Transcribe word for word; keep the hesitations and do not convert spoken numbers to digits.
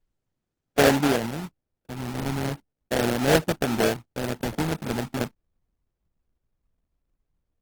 todo el día, ¿no? Para no desaprender, para que así no aprender.